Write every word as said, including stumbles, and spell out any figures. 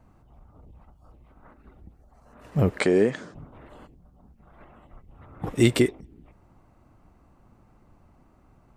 Ok. Y que,